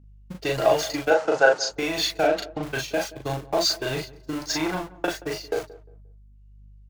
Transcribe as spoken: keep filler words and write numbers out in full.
den auf die Wettbewerbsfähigkeit und Beschäftigung ausgerichteten Zielen verpflichtet.